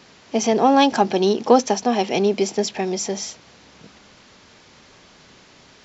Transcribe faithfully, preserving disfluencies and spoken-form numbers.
As an online company Ghost does not have any business premises